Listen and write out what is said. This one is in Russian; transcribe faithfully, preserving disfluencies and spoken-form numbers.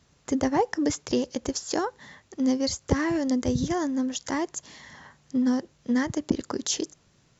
Ты давай-ка быстрее, это все наверстаю, надоело нам ждать, но надо переключить